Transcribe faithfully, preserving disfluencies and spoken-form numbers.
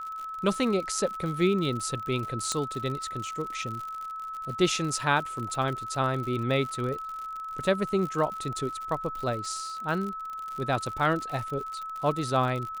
Nothing except convenience had been consulted in its construction. Additions had, from time to time, been made to it, but everything dropped into its proper place, and, without apparent effort or design,